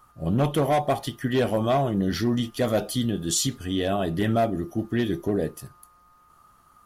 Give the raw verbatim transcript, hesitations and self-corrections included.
On notera particulièrement une jolie cavatine de Cyprien et d'aimables couplets de Colette.